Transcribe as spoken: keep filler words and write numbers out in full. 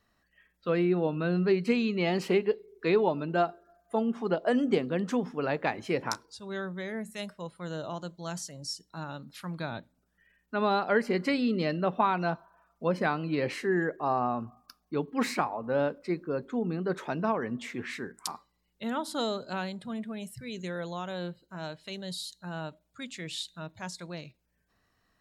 所以我们为这一年谁给给我们的丰富的恩典跟祝福来感谢他。So we are very thankful for the, all the blessings um, from God. 那么而且这一年的话呢，我想也是啊、呃，有不少的这个著名的传道人去世哈。And also uh, in twenty twenty-three, there are a lot of uh, famous uh, preachers uh, passed away.